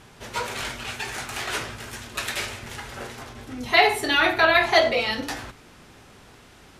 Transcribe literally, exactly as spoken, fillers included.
Okay, so now we've got our headband.